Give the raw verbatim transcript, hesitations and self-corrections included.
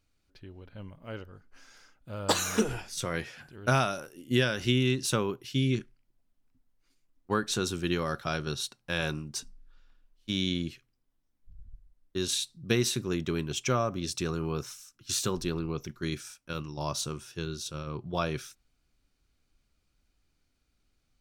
to with him either. Um, Sorry. Uh, yeah, he so he works as a video archivist, and he is basically doing this job. He's dealing with he's still dealing with the grief and loss of his uh, wife.